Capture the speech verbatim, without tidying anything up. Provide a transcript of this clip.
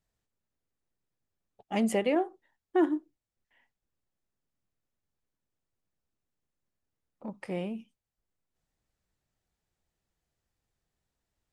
¿Ah, ¿En serio? Ajá. Ok.